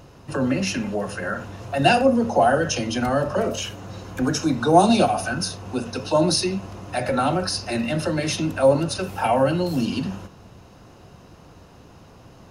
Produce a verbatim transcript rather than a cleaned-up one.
information warfare, and that would require a change in our approach, in which we'd go on the offense with diplomacy, economics, and information elements of power in the lead,